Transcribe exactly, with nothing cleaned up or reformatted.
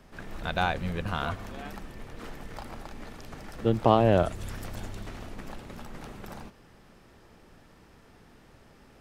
อ่ะได้ไม่มีปัญหาเดินไปอ่ะ